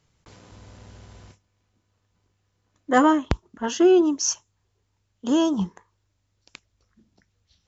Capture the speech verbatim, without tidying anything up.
давай поженимся, ленин.